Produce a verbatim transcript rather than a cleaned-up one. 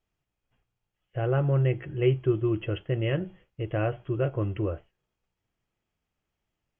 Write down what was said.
Salamonek leitu du txostenean eta ahaztu da kontuaz.